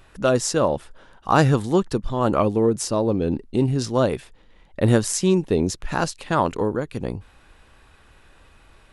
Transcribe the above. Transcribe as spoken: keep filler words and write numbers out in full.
thyself, I have looked upon our Lord Solomon in his life, and have seen things past count or reckoning.